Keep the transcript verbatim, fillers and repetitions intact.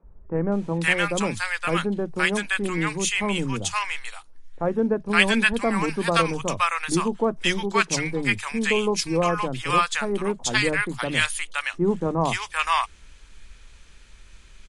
대면 정상회담은 바이든 대통령 취임 이후 처음입니다. 바이든 대통령은 회담 모두 발언에서 미국과 중국의 경쟁이 충돌로 비화하지 않도록 차이를 관리할 수 있다며 기후변화,